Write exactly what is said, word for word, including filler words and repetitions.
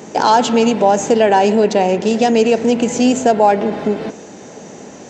आज मेरी बॉस से लड़ाई हो जाएगी या मेरी अपने किसी सब